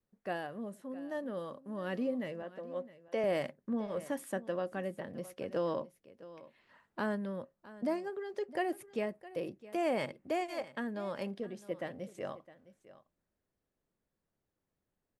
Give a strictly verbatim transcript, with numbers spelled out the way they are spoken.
か、もうそんなのもうありえないわと思って、もうさっさと別れたんですけど、あの、大学の時から付き合っていて、で、あの、遠距離してたんですよ。